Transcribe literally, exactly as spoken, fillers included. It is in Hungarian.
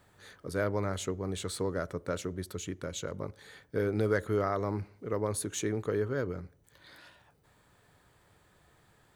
az elvonásokban és a szolgáltatások biztosításában. Növekvő államra van szükségünk a jövőben?